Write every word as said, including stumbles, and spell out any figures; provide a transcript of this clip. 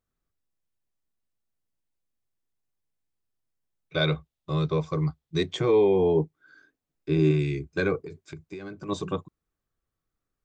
Claro, no, de todas formas. De hecho, eh, claro, efectivamente nosotros